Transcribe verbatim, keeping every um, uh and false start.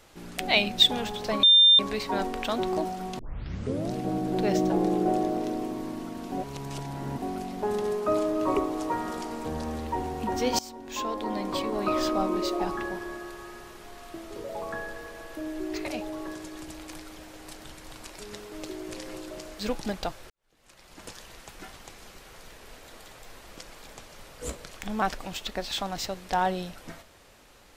Ej, czy my już tutaj nie, nie byliśmy na początku? Tu jestem. Gdzieś z przodu nęciło ich słabe światło. Okej. Okay. Zróbmy to. No matką, muszę czekać, aż ona się oddali.